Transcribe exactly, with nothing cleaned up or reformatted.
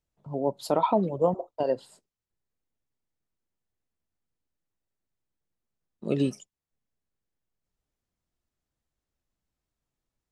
هو بصراحة موضوع مختلف. قوليلي.